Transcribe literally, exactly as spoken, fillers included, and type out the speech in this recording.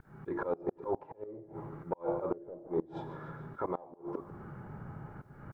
because it's okay, but other companies come out with